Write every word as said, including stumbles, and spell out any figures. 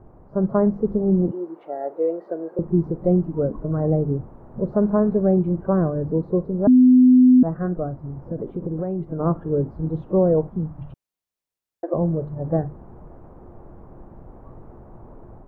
sometimes sitting in the easy chair doing some little piece of dainty work for my lady, or sometimes arranging flowers or sorting their handwriting so that she could arrange them afterwards and destroy or keep ever onward to her death.